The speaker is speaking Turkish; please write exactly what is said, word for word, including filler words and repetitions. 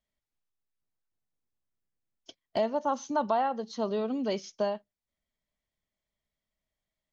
Evet, aslında bayağıdır çalıyorum da işte